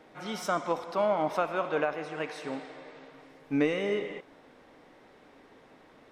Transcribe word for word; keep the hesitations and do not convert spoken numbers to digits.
Indice important en faveur de la résurrection, mais